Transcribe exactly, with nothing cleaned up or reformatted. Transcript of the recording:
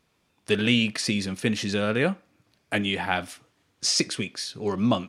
the league season finishes earlier and you have six weeks or a month